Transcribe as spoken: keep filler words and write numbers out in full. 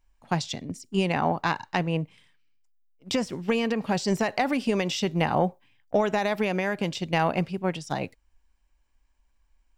questions, you know, uh, I mean, just random questions that every human should know or that every American should know. And people are just like,